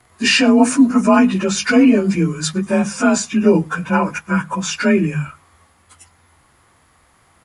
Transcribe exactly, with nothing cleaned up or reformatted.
The show often provided Australian viewers with their first look at outback Australia.